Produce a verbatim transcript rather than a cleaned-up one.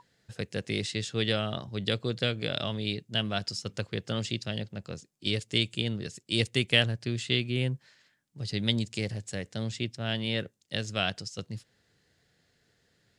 befektetés, és hogy, a, hogy gyakorlatilag ami nem változtattak, hogy a tanúsítványoknak az értékén, vagy az értékelhetőségén, vagy hogy mennyit kérhetsz egy tanúsítványért, ez változtatni.